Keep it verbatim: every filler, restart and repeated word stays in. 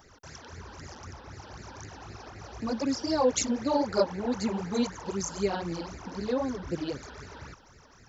Мы, друзья, очень долго будем быть друзьями. Миллион бред.